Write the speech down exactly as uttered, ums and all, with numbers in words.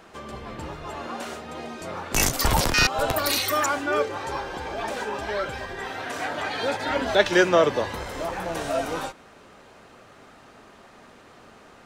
تاكل ايه النهارده؟